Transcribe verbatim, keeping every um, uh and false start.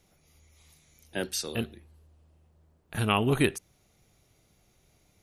Absolutely. And, and I look at